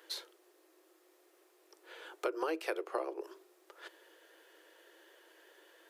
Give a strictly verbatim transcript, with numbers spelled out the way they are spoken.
But Mike had a problem.